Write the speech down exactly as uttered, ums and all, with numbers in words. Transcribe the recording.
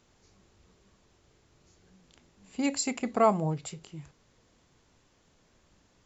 фиксики про мультики